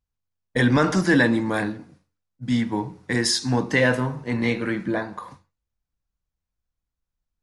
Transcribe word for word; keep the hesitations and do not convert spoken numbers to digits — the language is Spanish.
El manto del animal vivo es moteado en negro y blanco.